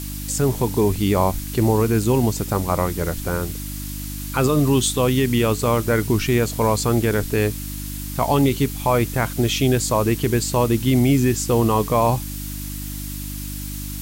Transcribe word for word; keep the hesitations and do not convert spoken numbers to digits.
سنخ و گروهیا که مورد ظلم و ستم قرار گرفتند. از آن روستایی بیازار در گوشه از خراسان گرفته تا آن یکی پای تخت نشین ساده که به سادگی میزیسته و ناگاه